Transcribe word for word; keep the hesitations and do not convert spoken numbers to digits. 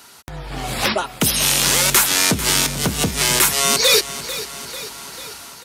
Bop.